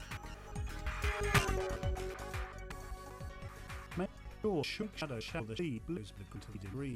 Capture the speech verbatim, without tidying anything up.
Make sure shook shadow shadow the sheet blues become to the degree.